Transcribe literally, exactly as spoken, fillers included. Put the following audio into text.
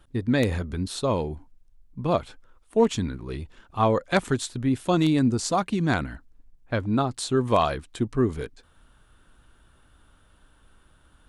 It may have been so, but fortunately, our efforts to be funny in the Saki manner have not survived to prove it.